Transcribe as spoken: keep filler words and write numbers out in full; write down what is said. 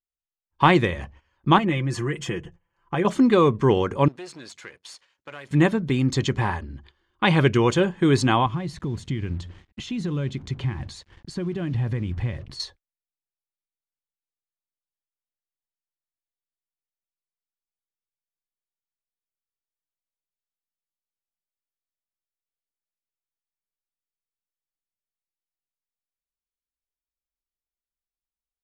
Hi there, my name is Richard. I often go abroad on business trips, but I've never been to Japan. I have a daughter who is now a high school student. She's allergic to cats, so we don't have any pets.